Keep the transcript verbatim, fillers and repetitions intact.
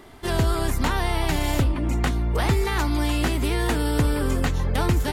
lose my way when I'm with you. Don't